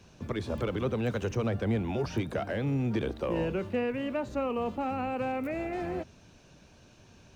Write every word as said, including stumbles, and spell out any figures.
Prisa, pero pilota muñeca chochona y también música en directo. Quiero que viva solo para mí.